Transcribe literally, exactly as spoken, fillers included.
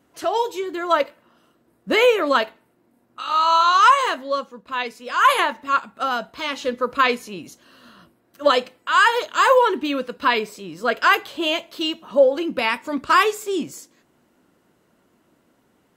Told you, they're like, they are like, oh, I have love for Pisces. I have pa uh, passion for Pisces. Like, I, I want to be with the Pisces. Like, I can't keep holding back from Pisces.